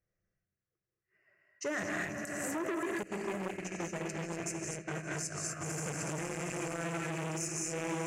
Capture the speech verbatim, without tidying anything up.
Jack, I wonder if you could get me to present myself.